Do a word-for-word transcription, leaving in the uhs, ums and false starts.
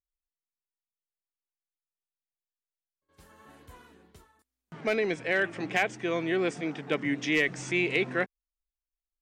My name is Eric from Catskill, and you're listening to W G X C Acra.